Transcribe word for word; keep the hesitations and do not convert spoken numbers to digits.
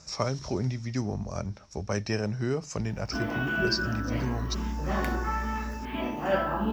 fallen pro Individuum an, wobei deren Höhe von den Attributen des Individuums